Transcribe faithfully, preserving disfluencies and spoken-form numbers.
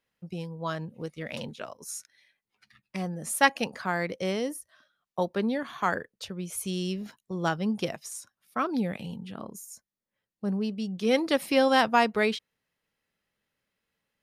being one with your angels. And the second card is open your heart to receive loving gifts from your angels. When we begin to feel that vibration,